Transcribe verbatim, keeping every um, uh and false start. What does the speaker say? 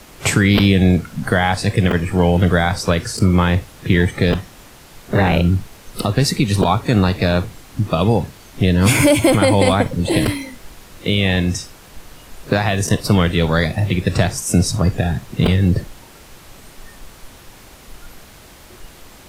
tree and grass. I could never just roll in the grass like some of my peers could. Right. Um, I was basically just locked in like a bubble, you know, my whole life. I'm just kidding. And I had a similar deal where I had to get the tests and stuff like that. And